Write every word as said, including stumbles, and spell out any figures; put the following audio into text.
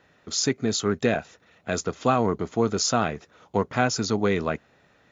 of sickness or death, as the flower before the scythe, or passes away like